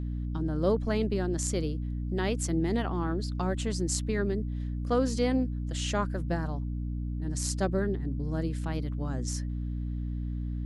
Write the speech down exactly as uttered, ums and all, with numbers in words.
On the low plain beyond the city, knights and men-at-arms, archers and spearmen, closed in the shock of battle, and a stubborn and bloody fight it was.